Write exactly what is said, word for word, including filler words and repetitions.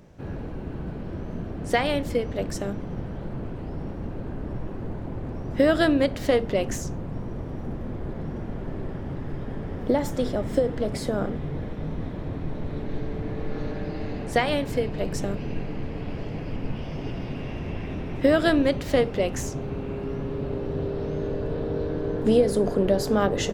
Sei ein Filplexer. Höre mit Filplex. Lass dich auf Filplex hören. Sei ein Filplexer. Höre mit Filplex. Wir suchen das magische